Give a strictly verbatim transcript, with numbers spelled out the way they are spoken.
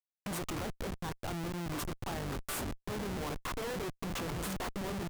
has a direct impact on meeting these requirements. Furthermore, fluoridation has far more than